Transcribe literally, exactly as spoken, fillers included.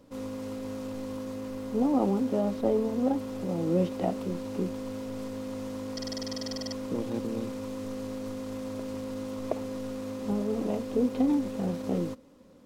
No, I went down to save my life. I rushed out to the street. What happened then? I went back three times. I saved.